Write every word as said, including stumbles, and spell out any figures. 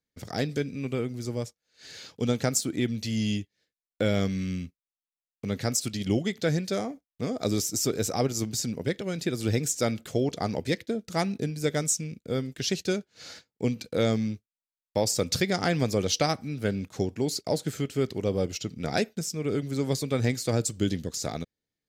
einfach einbinden oder irgendwie sowas. Und dann kannst du eben die, ähm, und dann kannst du die Logik dahinter, ne? Also es ist so, es arbeitet so ein bisschen objektorientiert, also du hängst dann Code an Objekte dran in dieser ganzen ähm, Geschichte und ähm, baust dann Trigger ein, wann soll das starten, wenn Code los ausgeführt wird oder bei bestimmten Ereignissen oder irgendwie sowas und dann hängst du halt so Building Blocks da an.